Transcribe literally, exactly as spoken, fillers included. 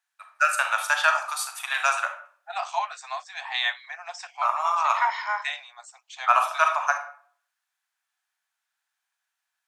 المسلسل نفسها شبه قصة الفيل الأزرق. لا لا خالص، انا قصدي هيعملوا نفس الحوار آه. تاني مثلا. أنا افتكرته حاجة